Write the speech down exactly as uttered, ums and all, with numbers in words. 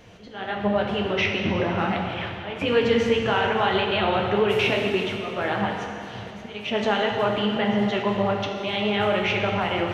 चलाना बहुत ही मुश्किल हो रहा है। इसी वजह से कार वाले ने ऑटो रिक्शा के बीच हुआ बड़ा हादसा। रिक्शा चालक और तीन पैसेंजर को बहुत चोटें आई हैं और रिक्शे का भारी